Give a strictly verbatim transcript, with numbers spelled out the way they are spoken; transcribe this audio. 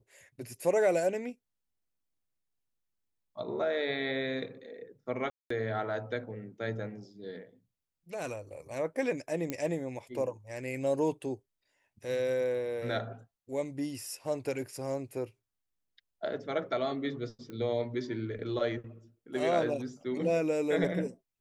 بتتفرج على انمي؟ والله اتفرجت على اتاك اون تايتنز. لا لا لا لا، انا بتكلم انمي انمي محترم، يعني ناروتو، آه... لا، وان بيس، هانتر اكس هانتر. اتفرجت على ون بيس، بس اللي هو ون بيس ال- اللايت اللي بيجي اه على لا سبيس تون. لا لا لا لا كده.